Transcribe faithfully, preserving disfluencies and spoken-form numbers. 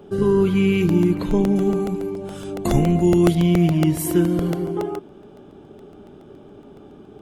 不异空，空不异色。